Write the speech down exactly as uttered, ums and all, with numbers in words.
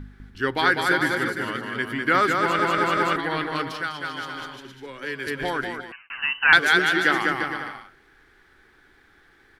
Joe Biden, Joe Biden said he's going to run, and if he does run, run, run, run, run unchallenged in his party, that's who you got.